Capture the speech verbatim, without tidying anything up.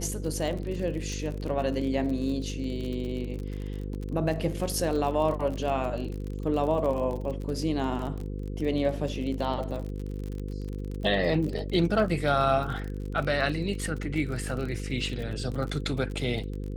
È stato semplice riuscire a trovare degli amici? Vabbè, che forse al lavoro già, col lavoro qualcosina ti veniva facilitata. Eh, in pratica, vabbè, all'inizio ti dico è stato difficile, soprattutto perché